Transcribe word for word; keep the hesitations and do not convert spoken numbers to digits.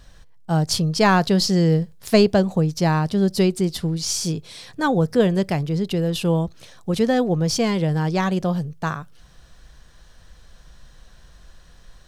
呃，请假就是飞奔回家，就是追这出戏。那我个人的感觉是觉得说，我觉得我们现在人啊压力都很大，